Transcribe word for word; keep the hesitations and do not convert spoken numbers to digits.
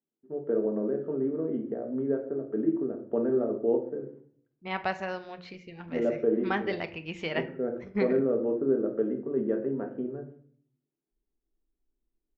pero bueno, lees un libro y ya miraste la película, ponen las voces Me ha pasado muchísimas de la veces, más de película. la que quisiera. Exacto, ponen las voces de la película y ya te imaginas